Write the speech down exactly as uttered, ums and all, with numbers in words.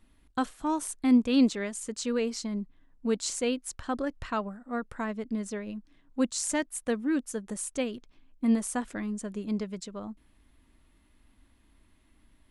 a false and dangerous situation, which sates public power or private misery, which sets the roots of the state in the sufferings of the individual.